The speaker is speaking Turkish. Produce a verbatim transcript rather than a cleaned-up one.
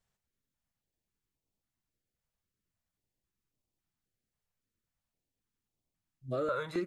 Valla öncelikle